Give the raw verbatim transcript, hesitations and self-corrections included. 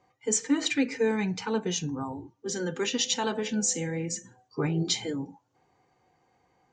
His first recurring television role was in the British television series Grange Hill.